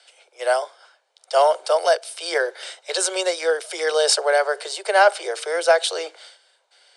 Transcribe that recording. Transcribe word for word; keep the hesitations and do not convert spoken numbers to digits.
you know? Don't don't let fear, it doesn't mean that you're fearless or whatever, because you can have fear. Fear is actually